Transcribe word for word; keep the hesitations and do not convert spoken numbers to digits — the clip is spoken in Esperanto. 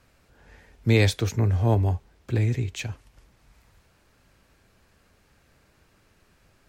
Mi estus nun homo plej riĉa.